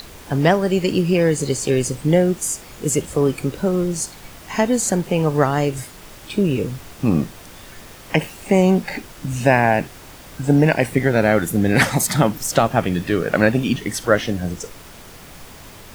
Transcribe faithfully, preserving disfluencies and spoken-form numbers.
a melody that you hear? Is it a series of notes? Is it fully composed? How does something arrive to you? Hmm. I think that the minute I figure that out is the minute I'll stop stop having to do it. I mean, I think each expression has its